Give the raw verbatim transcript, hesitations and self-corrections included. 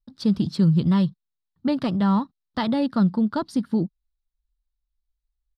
trên thị trường hiện nay. Bên cạnh đó, tại đây còn cung cấp dịch vụ